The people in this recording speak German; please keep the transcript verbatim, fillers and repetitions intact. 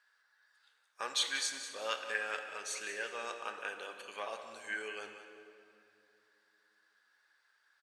Anschließend war er als Lehrer an einer privaten Höheren